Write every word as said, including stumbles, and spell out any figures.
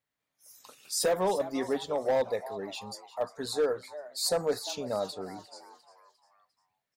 Several of the original wall decorations are preserved, some with sheen ossuaries.